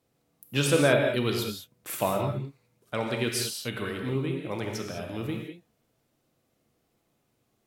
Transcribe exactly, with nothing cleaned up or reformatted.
just in that it was fun. I don't think it's a great movie. I don't think it's a bad movie.